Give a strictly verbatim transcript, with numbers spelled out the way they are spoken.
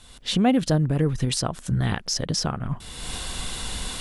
She might have done better with herself than that, said Asano.